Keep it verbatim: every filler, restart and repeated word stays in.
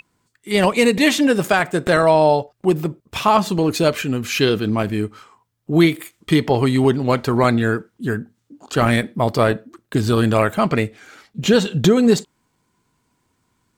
you know, in addition to the fact that they're all, with the possible exception of Shiv, in my view, weak people who you wouldn't want to run your your giant multi-gazillion dollar company, just doing this